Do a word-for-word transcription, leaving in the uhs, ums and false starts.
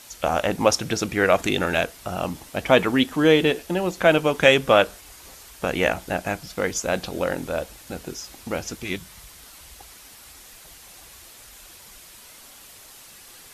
Uh, it must have disappeared off the internet. Um, I tried to recreate it, and it was kind of okay, but but yeah, that, that was very sad to learn that, that this recipe